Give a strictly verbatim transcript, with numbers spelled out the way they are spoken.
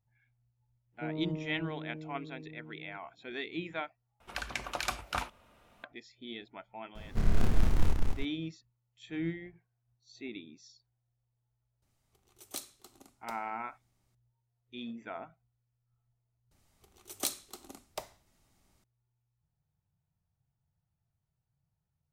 Uh, in general, our time zones are every hour. So they're either... This here is my final answer. These two cities are either